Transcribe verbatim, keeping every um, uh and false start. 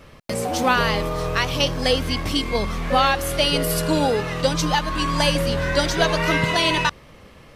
Drive. I hate lazy people. Barb, stay in school. Don't you ever be lazy. Don't you ever complain about